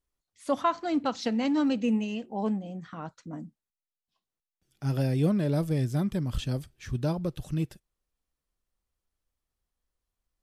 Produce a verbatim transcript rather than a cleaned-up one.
שוחחנו עם פרשננו המדיני רונן הרטמן. הרעיון אליו האזנתם עכשיו שודר בתוכנית